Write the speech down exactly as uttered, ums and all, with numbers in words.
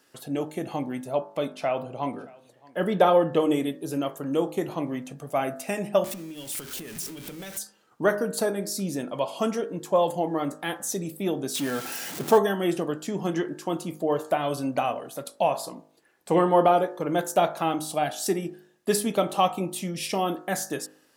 to No Kid Hungry to help fight childhood hunger. Every dollar donated is enough for No Kid Hungry to provide ten healthy meals for kids. And with the Mets' record-setting season of one hundred twelve home runs at Citi Field this year, the program raised over two hundred twenty-four thousand dollars. That's awesome. To learn more about it, go to Mets dot com slash city. This week I'm talking to Sean Estes.